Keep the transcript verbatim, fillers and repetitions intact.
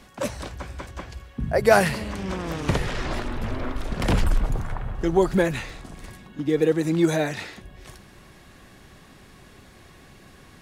I got it. Good work, man. You gave it everything you had.